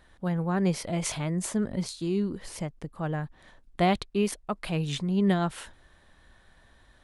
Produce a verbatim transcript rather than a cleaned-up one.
"When one is as handsome as you," said the collar, "that is occasion enough."